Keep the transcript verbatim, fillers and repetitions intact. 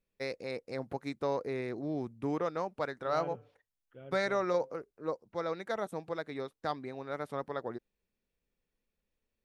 eh, eh, eh, un poquito eh, uh, duro, ¿no? Para el trabajo, Claro, claro, pero claro. lo, lo- por la única razón por la que yo también, una de las razones por la cual